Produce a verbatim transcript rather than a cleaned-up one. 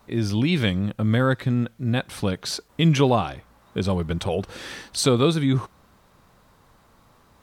is leaving American Netflix in July, is all we've been told. So those of you